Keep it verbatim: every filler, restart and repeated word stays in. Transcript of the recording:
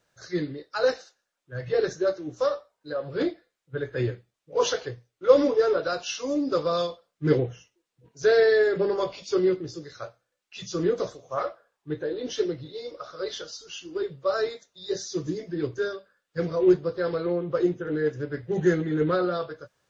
להתחיל מא', להגיע לשדה התעופה, להמריא ולטייל. ראש שקט. לא מעוניין לדעת שום דבר מראש. זה, בוא נאמר, קיצוניות מסוג אחד. קיצוניות הפוכה, מטיילים שמגיעים אחרי שעשו שיעורי בית יסודיים ביותר, הם ראו את בתי המלון באינטרנט ובגוגל מלמעלה,